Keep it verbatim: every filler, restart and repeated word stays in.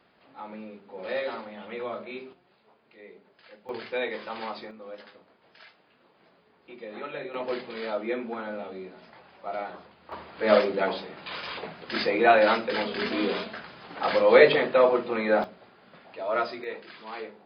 a mis colegas, a mis amigos aquí, que es por ustedes que estamos haciendo esto. Y que Dios le dio una oportunidad bien buena en la vida para rehabilitarse y seguir adelante con sus vidas. Aprovechen esta oportunidad, que ahora sí que no hay